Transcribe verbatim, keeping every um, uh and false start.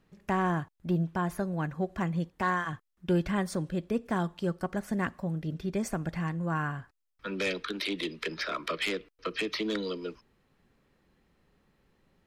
เฮกตาร์ดินป่าสงวน หกพัน เฮกตาร์โดยท่านสมเพชรได้กล่าวเกี่ยวกับลักษณะของดินที่ได้สัมปทานว่ามันแบ่งพื้นที่ดินเป็นสามประเภทประเภทที่หนึ่งมัน